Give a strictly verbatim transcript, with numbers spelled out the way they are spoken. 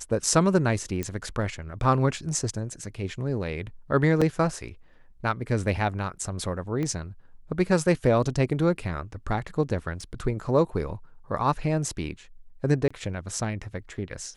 that some of the niceties of expression upon which insistence is occasionally laid are merely fussy, not because they have not some sort of reason, but because they fail to take into account the practical difference between colloquial or offhand speech and the diction of a scientific treatise.